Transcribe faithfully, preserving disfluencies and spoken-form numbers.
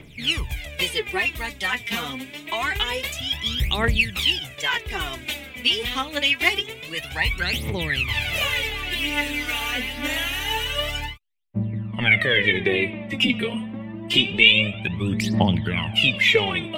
you. Visit right rug dot com, R I T E R U G dot com. Be holiday ready with Right Rug Flooring. Right here, right now. I'm going to encourage you today to keep going. Keep being the boots on the ground. Keep showing